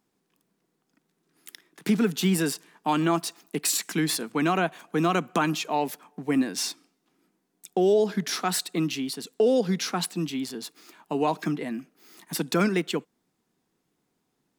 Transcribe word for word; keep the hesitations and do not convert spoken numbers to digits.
The people of Jesus are not exclusive. We're not a, we're not a bunch of winners. All who trust in Jesus, all who trust in Jesus are welcomed in. And so don't let your